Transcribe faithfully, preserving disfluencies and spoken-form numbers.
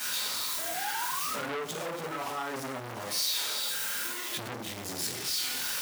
And we're to open our eyes and our hearts to who Jesus is.